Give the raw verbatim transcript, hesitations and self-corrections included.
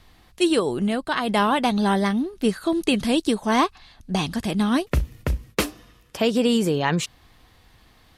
Ví dụ nếu có ai đó đang lo lắng vì không tìm thấy chìa khóa, bạn có thể nói: Take it easy, I'm